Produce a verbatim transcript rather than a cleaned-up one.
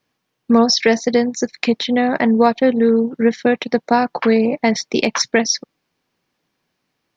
Most residents of Kitchener and Waterloo refer to the parkway as the Expressway.